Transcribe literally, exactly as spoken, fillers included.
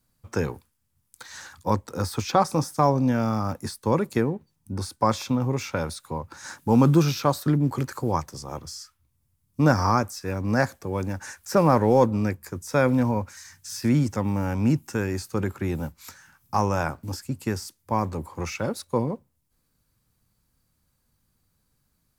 От сучасне ставлення істориків до спадщини Грушевського, бо ми дуже часто любимо критикувати зараз. Негація, нехтування, це народник, це в нього свій там міт історії країни. Але наскільки спадок Грушевського